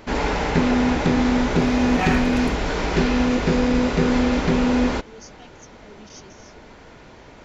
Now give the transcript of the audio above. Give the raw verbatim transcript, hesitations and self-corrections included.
Respect and wishes.